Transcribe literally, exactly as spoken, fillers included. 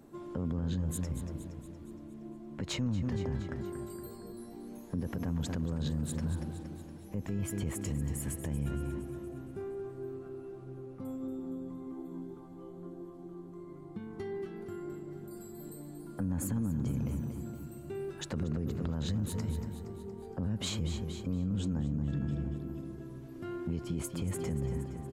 в блаженстве. Почему это так? Да потому что блаженство — это естественное состояние. На самом деле, чтобы быть в блаженстве, вообще не нужна энергия. Ведь естественное